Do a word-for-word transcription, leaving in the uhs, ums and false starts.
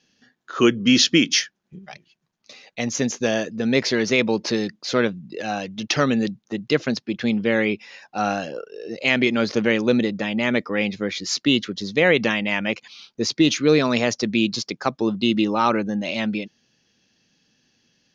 could be speech. Right. And since the, the mixer is able to sort of uh, determine the, the difference between very uh, ambient noise, the very limited dynamic range versus speech, which is very dynamic, the speech really only has to be just a couple of dB louder than the ambient.